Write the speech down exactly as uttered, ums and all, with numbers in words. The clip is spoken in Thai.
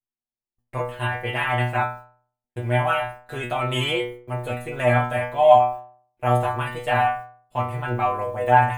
รถหายไปได้นะครับถึงแม้ว่าคือตอนนี้มันเกิดขึ้นแล้วแต่ก็เราสามารถที่จะผ่อนให้มันเบาลงไปได้